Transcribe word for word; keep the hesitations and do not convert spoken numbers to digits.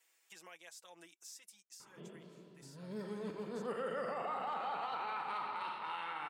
He's my guest on the City Surgery. This uh,